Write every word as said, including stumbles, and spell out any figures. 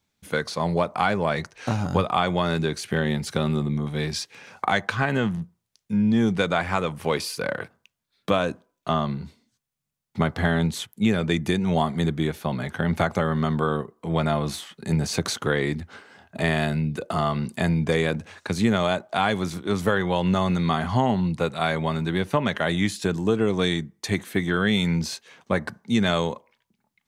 fix on what I liked, uh-huh. what I wanted to experience going to the movies. I kind of knew that I had a voice there, but um, my parents, you know, they didn't want me to be a filmmaker. In fact, I remember when I was in the sixth grade, and um, and they had, because, you know, at, I was, it was very well known in my home that I wanted to be a filmmaker. I used to literally take figurines, like, you know,